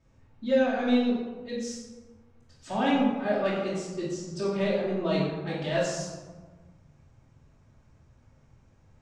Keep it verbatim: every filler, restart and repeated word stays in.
Yeah, I mean, it's fine. I like it's it's it's okay. I mean, like, I guess